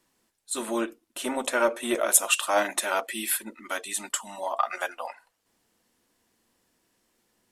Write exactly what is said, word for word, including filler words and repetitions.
Sowohl Chemotherapie als auch Strahlentherapie finden bei diesem Tumor Anwendung.